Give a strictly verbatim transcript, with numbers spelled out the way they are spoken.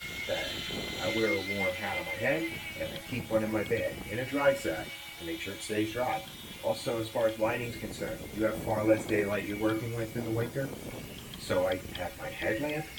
I wear a warm hat on my head, and I keep one in my bed, in a dry sack, to make sure it stays dry. Also, as far as lighting is concerned, you have far less daylight you're working with in the winter, so I have my headlamp